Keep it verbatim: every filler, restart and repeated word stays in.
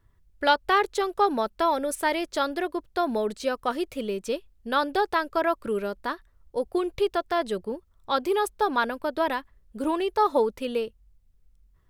ପ୍ଳତାର୍ଚଙ୍କ ମତ ଅନୁସାରେ ଚନ୍ଦ୍ରଗୁପ୍ତ ମୌର୍ଯ୍ୟ କହିଥିଲେ ଯେ, ନନ୍ଦ ତାଙ୍କର କ୍ରୂରତା ଓ କୁଣ୍ଠିତତା ଯୋଗୁଁ ଅଧୀନସ୍ଥମାନଙ୍କ ଦ୍ୱାରା ଘୃଣିତ ହଉଥିଲେ ।